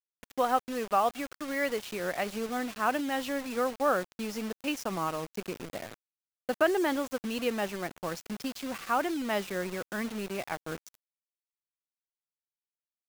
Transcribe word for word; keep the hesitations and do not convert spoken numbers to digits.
will help you evolve your career this year as you learn how to measure your work using the PESO model to get you there. The Fundamentals of Media Measurement course can teach you how to measure your earned media efforts